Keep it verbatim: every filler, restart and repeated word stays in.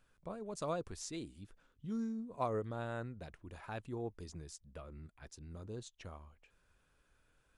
By what I perceive, you are a man that would have your business done at another's charge.